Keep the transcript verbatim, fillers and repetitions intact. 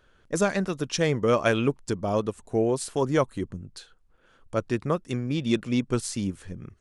As I entered the chamber, I looked about, of course, for the occupant, but did not immediately perceive him.